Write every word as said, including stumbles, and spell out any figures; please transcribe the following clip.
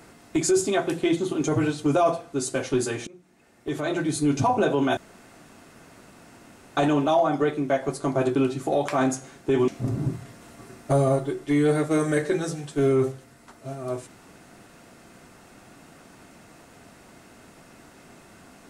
existing applications will interpret it without this specialization. If I introduce a new top-level method, I know now I'm breaking backwards compatibility for all clients. They will. Uh, do you have a mechanism to uh,